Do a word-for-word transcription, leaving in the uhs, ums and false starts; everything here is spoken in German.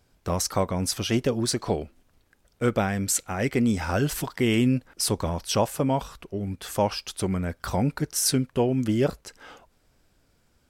Das kann ganz verschieden herauskommen. Ob einem das eigene Helfergen sogar zu schaffen macht und fast zu einem Krankheitssymptom wird,